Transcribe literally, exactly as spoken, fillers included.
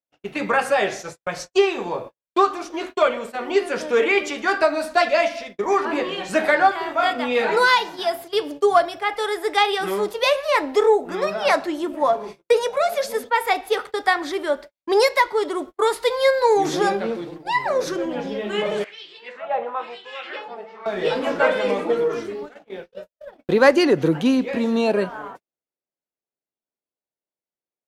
и ты бросаешься спасти его, тут уж никто не усомнится, что речь идет о настоящей дружбе, закаленной в огне. Ну а если в доме, который загорелся, ну? у тебя нет друга, ну, ну нету его, ты не бросишься спасать тех, кто там живет? Мне такой друг просто не нужен. Не нужен мне. Если я не могу положиться на человека, я так не могу дружить. Приводили другие примеры.